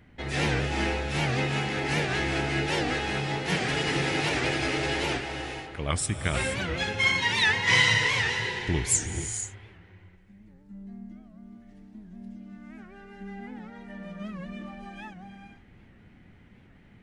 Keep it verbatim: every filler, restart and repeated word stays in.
Klasika Plus.